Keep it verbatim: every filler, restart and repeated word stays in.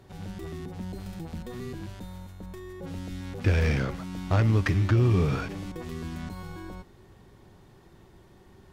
Damn, I'm looking good.